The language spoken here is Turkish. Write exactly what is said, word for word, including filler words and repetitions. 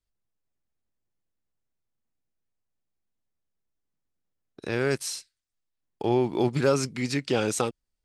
Evet. O, o biraz gıcık yani.